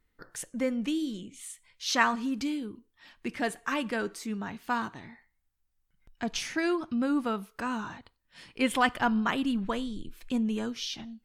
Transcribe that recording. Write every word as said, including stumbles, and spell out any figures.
works than these shall he do, because I go to my Father. A true move of God is like a mighty wave in the ocean.